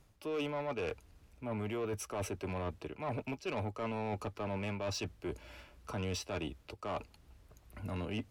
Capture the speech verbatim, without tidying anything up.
と今まで、まあ、無料で使わせてもらってる。まあもちろん他の方のメンバーシップ加入したりとか、あの